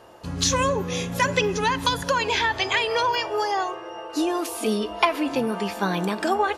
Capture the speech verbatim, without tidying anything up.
True. Something dreadful's going to happen. I know it will. You'll see. Everything will be fine. Now go watch.